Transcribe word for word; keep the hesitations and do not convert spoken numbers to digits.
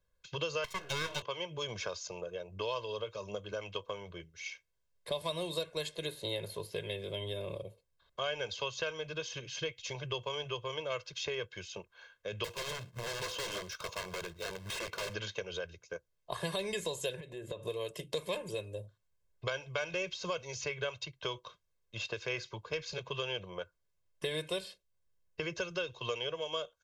Bu da zaten dopamin buymuş aslında. Yani doğal olarak alınabilen dopamin buymuş. Kafanı uzaklaştırıyorsun yani sosyal medyadan genel olarak. Aynen, sosyal medyada sü- sürekli çünkü dopamin dopamin artık şey yapıyorsun. E, dopamin bombası oluyormuş kafan böyle. Yani bir şey kaydırırken özellikle. Hangi sosyal medya hesapları var? TikTok var mı sende? Ben bende hepsi var. Instagram, TikTok, işte Facebook hepsini kullanıyorum ben. Twitter? Twitter'da kullanıyorum ama